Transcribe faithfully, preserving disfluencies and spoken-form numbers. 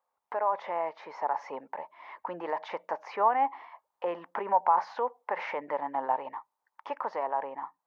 però c'è, ci sarà sempre, quindi l'accettazione è il primo passo per scendere nell'arena. Che cos'è l'arena?